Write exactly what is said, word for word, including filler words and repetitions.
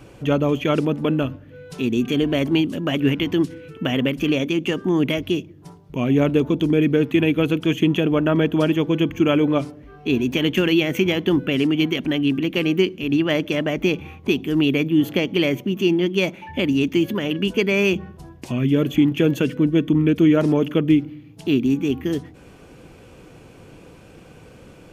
ज़्यादा होशियार मत बनना। अरे चलो बाद में, बाजू हटो तुम, बार बार चले आते हो चौक मुँह उठा के। भाई यार देखो तुम मेरी बेइज्जती नहीं कर सकते हो शिनचैन, वरना मैं तुम्हारी चौको चुप चुरा लूँगा। अरे चलो छोड़ो यहाँ से जाओ तुम, पहले मुझे अपना गेम प्ले करने दो। अरे वाह क्या बात है, देखो मेरा जूस का गिलास भी चेंज हो गया और ये तो स्माइल भी कर रहा है। हाँ यार शिनचैन सचमुच में तुमने तो यार मौज कर दी। अरे देखो